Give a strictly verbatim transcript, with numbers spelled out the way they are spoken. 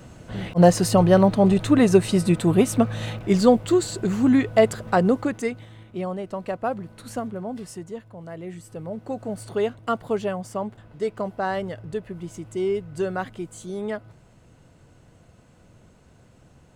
En associant bien entendu tous les offices du tourisme, ils ont tous voulu être à nos côtés et en étant capables tout simplement de se dire qu'on allait justement co-construire un projet ensemble, des campagnes de publicité, de marketing.